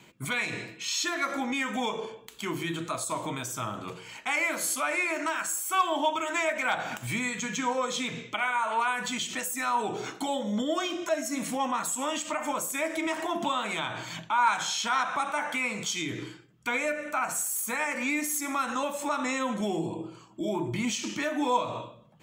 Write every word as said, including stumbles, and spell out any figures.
Vem, chega comigo que o vídeo tá só começando. É isso aí, nação rubro-negra! Vídeo de hoje pra lá de especial, com muitas informações pra você que me acompanha. A chapa tá quente, treta seríssima no Flamengo. O bicho pegou.